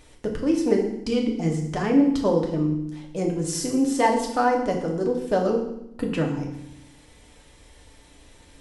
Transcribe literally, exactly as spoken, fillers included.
The policeman did as Diamond told him and was soon satisfied that the little fellow could drive.